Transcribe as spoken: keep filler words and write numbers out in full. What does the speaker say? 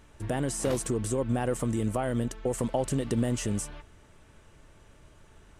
Banner's cells to absorb matter from the environment or from alternate dimensions.